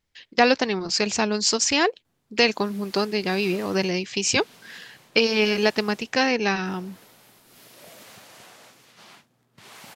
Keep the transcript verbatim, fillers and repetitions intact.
Ya lo tenemos, el salón social del conjunto donde ella vive o del edificio. Eh, la temática de la,